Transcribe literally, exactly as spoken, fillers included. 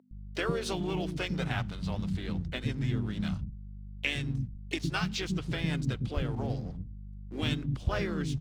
there is a little thing that happens on the field and in the arena. And it's not just the fans that play a role. When players